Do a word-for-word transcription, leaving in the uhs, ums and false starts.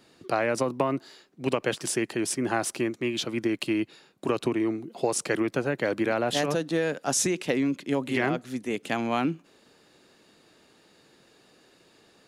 pályázatban. Budapesti székhelyű színházként mégis a vidéki kuratóriumhoz kerültetek elbírálásra. Tehát, hogy a székhelyünk jogilag Igen. vidéken van.